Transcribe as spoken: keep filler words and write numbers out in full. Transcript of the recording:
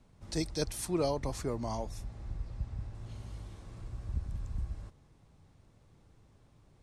Take that foot out of your mouth.